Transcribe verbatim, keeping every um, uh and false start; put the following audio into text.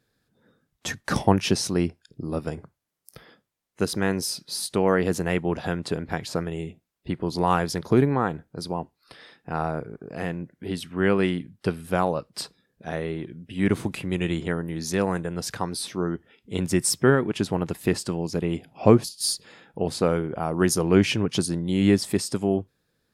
to consciously living. This man's story has enabled him to impact so many people's lives, including mine as well. Uh, and he's really developed a beautiful community here in New Zealand, and this comes through N Z Spirit, which is one of the festivals that he hosts. Also, uh, Resolution, which is a New Year's festival.